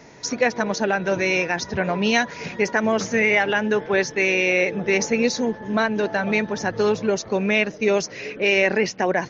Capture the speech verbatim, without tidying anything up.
música, estamos hablando de gastronomía, estamos eh, hablando pues de, de seguir sumando también pues a todos los comercios, eh, restauración